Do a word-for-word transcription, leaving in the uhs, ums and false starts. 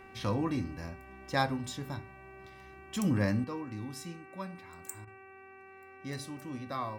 首领的家中吃饭，众人都留心观察他。耶稣注意到